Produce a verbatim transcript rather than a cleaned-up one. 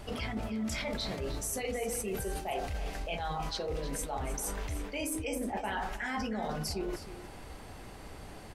We can intentionally sow those seeds of faith in our children's lives. This isn't about adding on to